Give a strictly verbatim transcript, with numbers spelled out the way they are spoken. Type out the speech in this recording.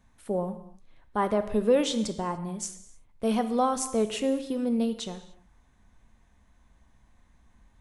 For, by their perversion to badness, they have lost their true human nature.